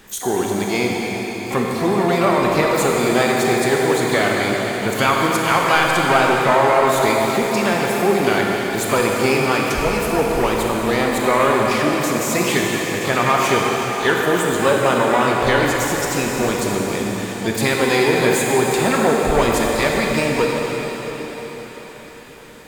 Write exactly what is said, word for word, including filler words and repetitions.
Scores in the game. From Clune Arena on the campus of the United States Air Force Academy, the Falcons outlasted rival Colorado State fifty-nine to forty-nine despite a game-high twenty-four points from Rams guard and shooting sensation McKenna Hofschild. Air Force was led by Milani Parris at sixteen points in the win. The Tampa native has scored ten or more points in every game but